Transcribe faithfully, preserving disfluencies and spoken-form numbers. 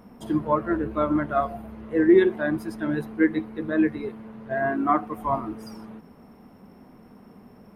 most important requirement of a real-time system is predictability and not performance.